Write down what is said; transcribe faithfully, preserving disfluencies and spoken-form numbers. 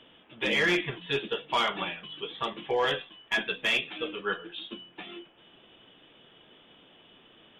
The area consists of farmlands with some forest at the banks of the rivers.